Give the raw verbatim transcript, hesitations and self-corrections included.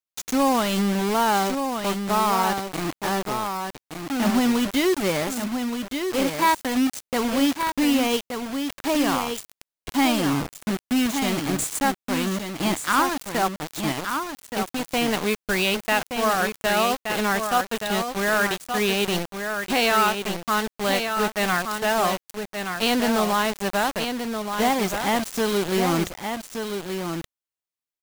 destroying love for God and others. And when we do this, and when we do this, it happens that we create that we chaos, pain, confusion, and suffering in our selfishness. If he's saying that we create that for ourselves, in our selfishness, we're already creating chaos and conflict within ourselves and in the lives of others. That is absolutely on, absolutely on.